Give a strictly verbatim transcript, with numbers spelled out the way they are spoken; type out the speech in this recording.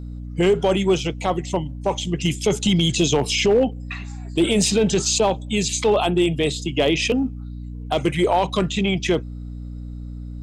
Her body was recovered from approximately fifty meters offshore. The incident itself is still under investigation, uh, but we are continuing to